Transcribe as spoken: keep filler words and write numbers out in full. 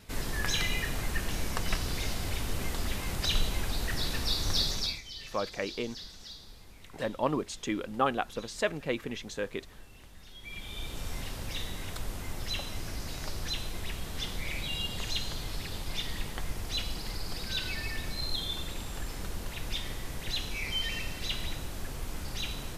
five K in, then onwards to nine laps of a seven K finishing circuit.